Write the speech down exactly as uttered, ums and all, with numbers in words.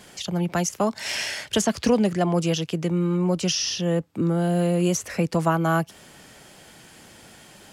Szanowni Państwo, w czasach trudnych dla młodzieży, kiedy młodzież jest hejtowana,